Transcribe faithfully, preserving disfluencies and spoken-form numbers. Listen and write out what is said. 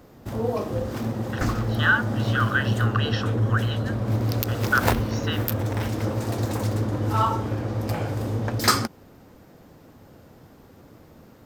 Tiens, plusieurs régions riches en proline, une partie c'est... Ah.